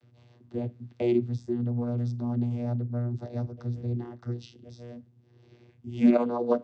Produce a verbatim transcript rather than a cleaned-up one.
eighty percent of the world is going to hell to burn forever because they're not Christians. You don't know what